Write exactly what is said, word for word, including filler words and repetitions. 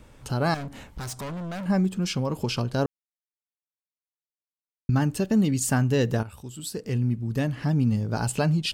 ترن، پس قانون من هم میتونه شما رو خوشحال‌تر. منطق نویسنده در خصوص علمی بودن همینه و اصلا هیچ